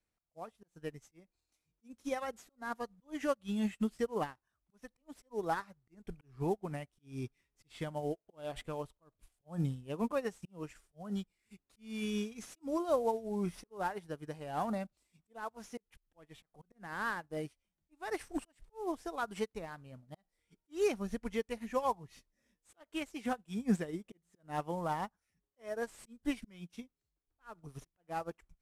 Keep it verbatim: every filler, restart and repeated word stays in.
pacote dessa D L C, em que ela adicionava dois joguinhos no celular. Você tem um celular dentro do jogo, né, que se chama, eu acho que é o Scorpphone, alguma coisa assim, o Osphone, que simula os celulares da vida real, né, e lá você tipo, pode achar coordenadas, e várias funções, tipo o celular do G T A mesmo, né, e você podia ter jogos, só que esses joguinhos aí que adicionavam lá, era simplesmente pagos, você pagava tipo